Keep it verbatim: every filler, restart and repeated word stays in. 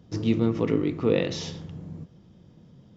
given for the request.